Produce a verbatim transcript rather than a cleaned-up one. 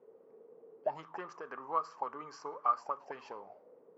or he claims that the rewards for doing so are substantial.